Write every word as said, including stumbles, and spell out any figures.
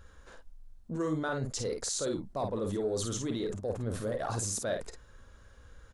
romantic soap bubble of yours was really at the bottom of it, I suspect.